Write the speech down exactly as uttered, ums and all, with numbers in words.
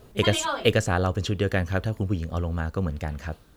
เอกสารเราเป็นชุดเดียวกันครับถ้าคุณผู้หญิงเอาลงมาก็เหมือนกันครับ